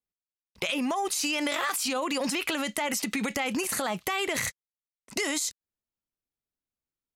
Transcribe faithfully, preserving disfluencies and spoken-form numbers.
De emotie en de ratio die ontwikkelen we tijdens de puberteit niet gelijktijdig. Dus